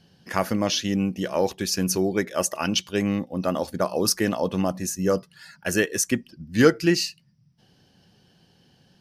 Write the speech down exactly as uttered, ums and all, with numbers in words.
Kaffeemaschinen, die auch durch Sensorik erst anspringen und dann auch wieder ausgehen, automatisiert. Also es gibt wirklich